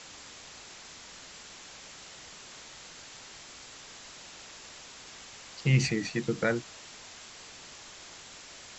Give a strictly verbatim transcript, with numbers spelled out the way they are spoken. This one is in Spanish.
Sí, sí, sí, total.